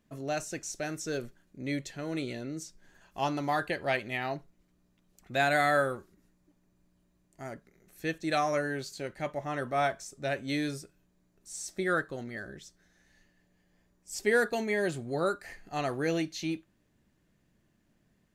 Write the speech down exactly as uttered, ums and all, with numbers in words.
of less expensive Newtonians on the market right now that are uh, fifty dollars to a couple hundred bucks that use spherical mirrors. Spherical mirrors work on a really cheap